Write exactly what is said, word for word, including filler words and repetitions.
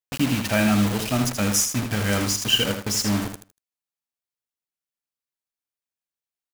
die Teilnahme Russlands als imperialistische Aggression.